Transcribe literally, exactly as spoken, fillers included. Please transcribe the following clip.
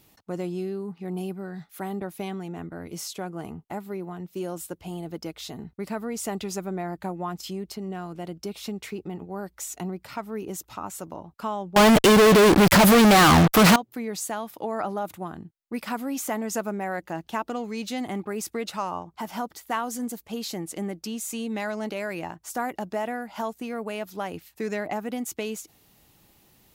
Whether you, your neighbor, friend, or family member is struggling, everyone feels the pain of addiction. Recovery Centers of America wants you to know that addiction treatment works and recovery is possible. Call one eight eight eight recovery now for help for yourself or a loved one. Recovery Centers of America, Capital Region, and Bracebridge Hall have helped thousands of patients in the D C, Maryland area start a better, healthier way of life through their evidence-based